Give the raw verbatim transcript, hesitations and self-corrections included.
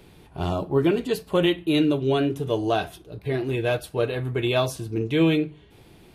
Uh, we're going to just put it in the one to the left. Apparently that's what everybody else has been doing.